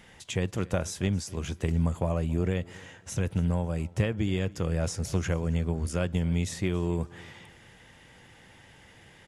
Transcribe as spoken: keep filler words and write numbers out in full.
Četvrta, svim slušateljima hvala Jure, sretna nova i tebi. Eto, ja sam slušao njegovu zadnju emisiju